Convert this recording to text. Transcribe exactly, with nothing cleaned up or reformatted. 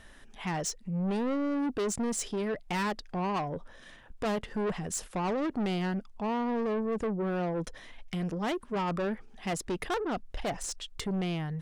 has no business here at all, but who has followed man all over the world, and like Robber, has become a pest to man.